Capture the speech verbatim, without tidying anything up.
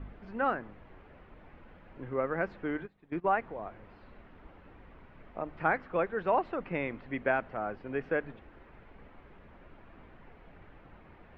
is none. And whoever has food is to do likewise. Um, tax collectors also came to be baptized, and they said,